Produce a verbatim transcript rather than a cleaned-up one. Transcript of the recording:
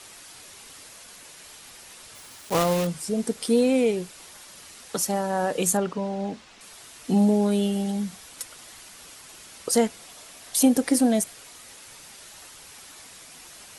Wow, siento que, o sea, es algo muy, o sea, siento que es una